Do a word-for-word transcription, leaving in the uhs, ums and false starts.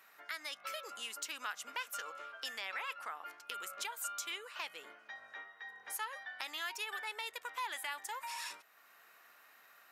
And they couldn't use too much metal in their aircraft. It was just too heavy. So, any idea what they made the propellers out of?